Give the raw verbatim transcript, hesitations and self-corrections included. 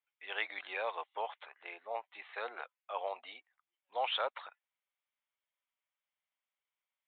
irrégulière porte les lenticelles arrondies, blanchâtres.